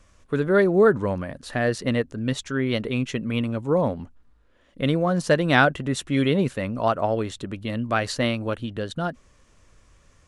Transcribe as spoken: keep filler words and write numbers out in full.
For the very word romance has in it the mystery and ancient meaning of Rome. Anyone setting out to dispute anything ought always to begin by saying what he does not